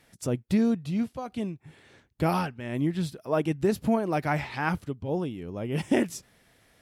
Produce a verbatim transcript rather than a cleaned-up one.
It's like, dude, do you fucking, God, man, you're just like at this point, like I have to bully you. Like it's,